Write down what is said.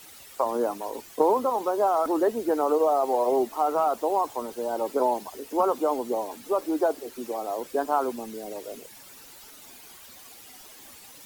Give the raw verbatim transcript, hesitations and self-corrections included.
ဆောင်ရမှာဘုံတော့ဘက်ကအခုလက်ရှိကျွန်တော်တို့ကဟိုဖားစားသုံးခုနှစ်ဆယ်ရတော့ပြောင်းအောင်ပါလေသူကတော့ပြောင်းကိုပြောင်းအောင်သူကပြိုကျပြည့်စည်သွားတာကိုပြန်ထားလို့မမြင်ရတော့ပဲ